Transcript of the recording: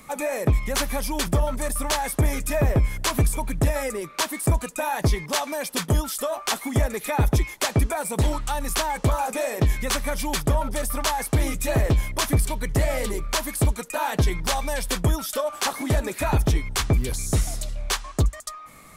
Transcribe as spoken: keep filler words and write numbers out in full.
А верь, я захожу в дом, дверь срываю с пяти. Пофиг сколько денег, пофиг сколько тачек. Главное, что был, что? Охуенный хавчик. Как тебя зовут, а не знают, поверь. Я захожу в дом, дверь срываю с пяти. Пофиг сколько денег, пофиг сколько тачек. Главное, что был, что? Охуенный хавчик. Yes.